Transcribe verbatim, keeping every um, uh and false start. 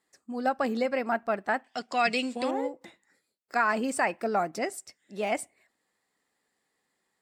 मुलं पहिले प्रेमात पडतात अकॉर्डिंग टू काही सायकोलॉजिस्ट. येस,